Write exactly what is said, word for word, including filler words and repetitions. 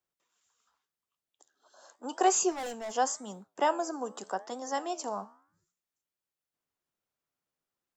некрасивое имя жасмин прям из мультика ты не заметила